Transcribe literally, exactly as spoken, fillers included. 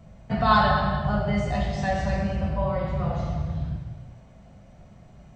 The bottom of this exercise so I can make the full range of motion.